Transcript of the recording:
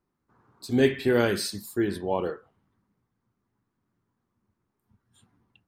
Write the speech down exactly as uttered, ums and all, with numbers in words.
To make pure ice, you freeze water.